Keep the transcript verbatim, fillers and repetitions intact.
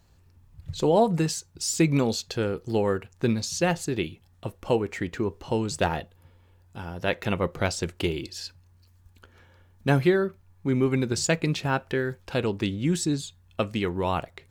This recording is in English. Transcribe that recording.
So all of this signals to Lorde the necessity of poetry to oppose that, uh, that kind of oppressive gaze. Now here we move into the second chapter titled The Uses of the Erotic.